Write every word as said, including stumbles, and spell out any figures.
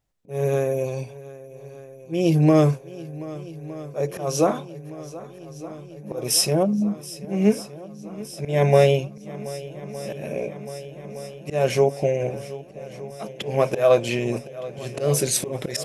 É, minha irmã vai casar agora esse ano. Uhum. A minha mãe é, viajou com a turma dela de, de dança, eles foram para